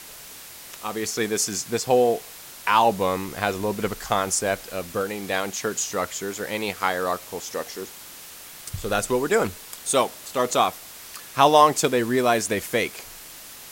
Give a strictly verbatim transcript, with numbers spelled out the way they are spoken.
Obviously, this is this whole album has a little bit of a concept of burning down church structures or any hierarchical structures. So that's what we're doing. So, starts off. How long till they realize they fake?